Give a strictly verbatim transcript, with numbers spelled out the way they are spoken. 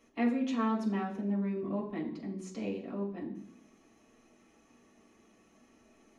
Every child's mouth in the room opened and stayed open.